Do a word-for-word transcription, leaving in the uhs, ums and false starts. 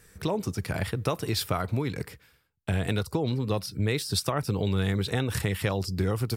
klanten te krijgen, dat is vaak moeilijk. Uh, en dat komt omdat de meeste startende ondernemers en geen geld durven te